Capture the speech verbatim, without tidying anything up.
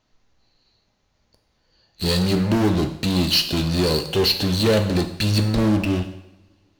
Я не буду петь, что делать, то что я, блядь, пить буду.